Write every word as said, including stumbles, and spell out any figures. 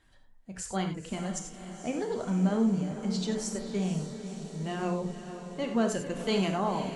exclaimed the chemist. "A little ammonia is just the thing." No, it wasn't the thing at all.